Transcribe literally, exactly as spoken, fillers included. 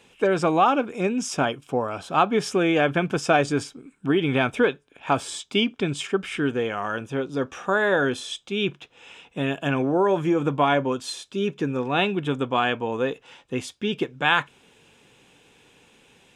there's a lot of insight for us. Obviously, I've emphasized this reading down through it, how steeped in Scripture they are, and their, their prayer is steeped in, in a worldview of the Bible. It's steeped in the language of the Bible. They, they speak it back.